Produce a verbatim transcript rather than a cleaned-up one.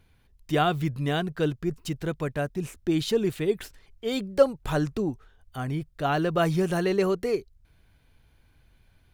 त्या विज्ञान कल्पित चित्रपटातील स्पेशल इफेक्ट्स एकदम फालतू आणि कालबाह्य झालेले होते.